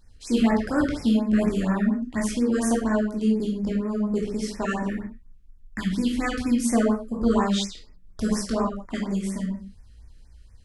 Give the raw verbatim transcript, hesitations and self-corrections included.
She had caught him by the arm as he was about leaving the room with his father, and he felt himself obliged to stop and listen.